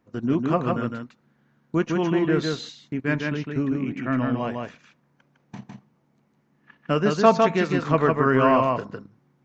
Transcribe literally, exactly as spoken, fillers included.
the new covenant, which will lead us eventually to eternal life. Now, this subject isn't covered very often,